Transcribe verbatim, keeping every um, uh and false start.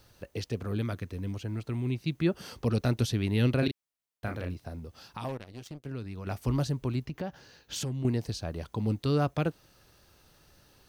este problema que tenemos en nuestro municipio, por lo tanto se vinieron realizando. Están realizando. Ahora, yo siempre lo digo, las formas en política son muy necesarias, como en toda parte.